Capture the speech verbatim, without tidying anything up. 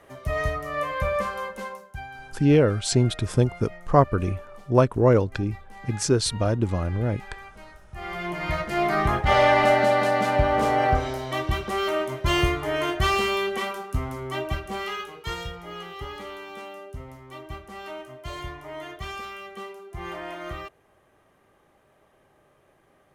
Thiers seems to think that property, like royalty, exists by divine right.